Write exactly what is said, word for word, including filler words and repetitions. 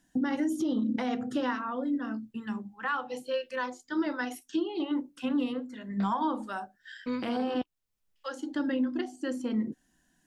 Mas assim, é porque a aula ina- inaugural vai ser grátis também, mas quem, en- quem entra nova, Uhum. você também não precisa ser